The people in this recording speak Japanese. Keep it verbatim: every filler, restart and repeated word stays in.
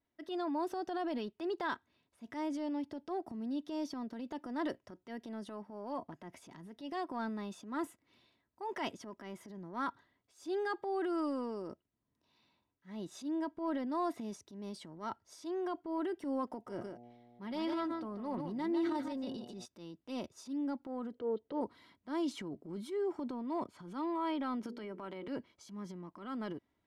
続きの妄想トラベル行ってみた。世界中の人とコミュニケーション取りたくなるとっておきの情報を私あずきがご案内します。今回紹介するのはシンガポール。はい、シンガポールの正式名称はシンガポール共和国。マレー半島の南端に位置していて、シンガポール島と大小ごじゅうほどのサザンアイランズと呼ばれる島々からなる